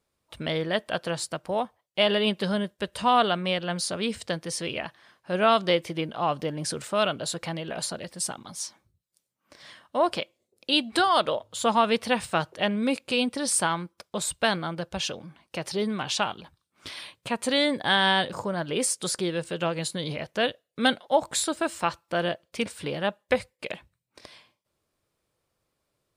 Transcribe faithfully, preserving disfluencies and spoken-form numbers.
mejlet att rösta på eller inte hunnit betala medlemsavgiften till Svea, hör av dig till din avdelningsordförande så kan ni lösa det tillsammans. Okej, idag då så har vi träffat en mycket intressant och spännande person, Katrin Marschall. Katrin är journalist och skriver för Dagens Nyheter, men också författare till flera böcker.